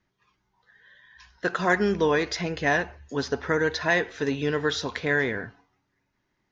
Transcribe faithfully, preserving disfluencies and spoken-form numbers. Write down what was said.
The Carden Loyd tankette was the prototype for the universal carrier.